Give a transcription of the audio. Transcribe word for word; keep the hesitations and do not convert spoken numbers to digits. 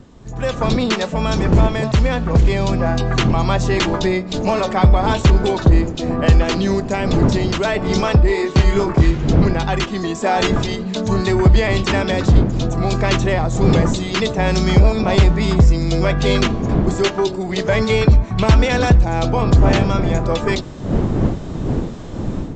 Play for me, ne for my parent to me and okay on that. Mama shake go pay, Molokagba has to go pay. And a new time will change right in Monday, feel okay. Muna Ariki me sorry fee, Tunde will be in Tinamechi. Moon can chair, so mercy, the time me home my bees in working. Usopoku we banging, Mammy Alata, bonfire, Mammy at of